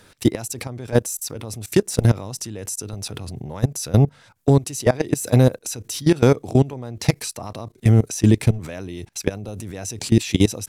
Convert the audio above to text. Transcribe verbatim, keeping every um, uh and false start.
Die erste kam bereits zweitausendvierzehn heraus, die letzte dann zweitausendneunzehn. Und die Serie ist eine Satire rund um ein Tech-Startup im Silicon Valley. Es werden da diverse Klischees aus